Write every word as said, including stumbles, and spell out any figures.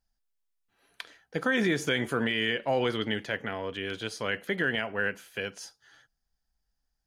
The craziest thing for me, always with new technology, is just like figuring out where it fits.